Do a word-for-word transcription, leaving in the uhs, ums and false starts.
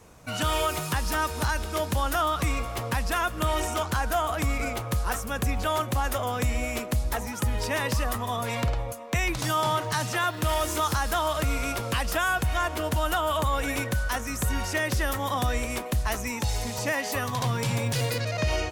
جان عجب قد و بالایی، عجب ناز و ادایی، عظمتی جان فدایی، عزیز تو چشمایی. ای جان عجب ناز و ادایی، عجب قد و بالایی، عزیز تو چشمایی، عزیز تو چشمایی.